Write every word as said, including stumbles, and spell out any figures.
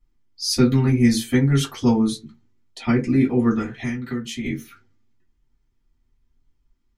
Suddenly his fingers closed tightly over the handkerchief.